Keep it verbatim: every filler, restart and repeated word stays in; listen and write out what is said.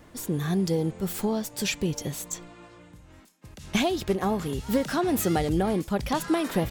Wir müssen handeln, bevor es zu spät ist. Hey, ich bin Auri. Willkommen zu meinem neuen Podcast Minecraft